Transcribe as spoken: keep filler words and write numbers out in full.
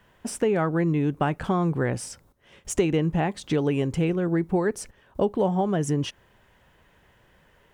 they are renewed by Congress. State Impact's Jillian Taylor reports Oklahoma's insurance